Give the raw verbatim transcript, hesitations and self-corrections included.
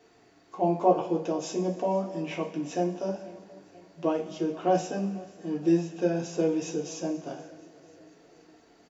Concorde Hotel Singapore and Shopping Centre, Bright Hill Crescent and Visitor Services Centre.